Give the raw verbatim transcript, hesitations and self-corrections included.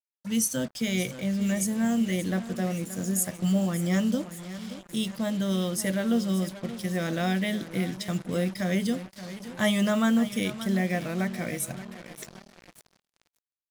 visto que es una escena donde la protagonista se está como bañando y cuando cierra los ojos porque se va a lavar el, el champú del cabello, hay una mano que, que le agarra la cabeza.